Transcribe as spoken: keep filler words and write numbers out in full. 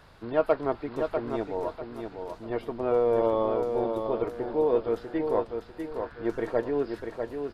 У меня так на пику так не было. не было. Мне чтобы был декодер пику, это с пику, мне приходилось, не приходилось